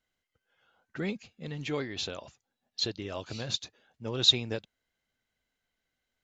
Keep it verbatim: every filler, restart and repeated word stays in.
"Drink and enjoy yourself," said the alchemist, noticing that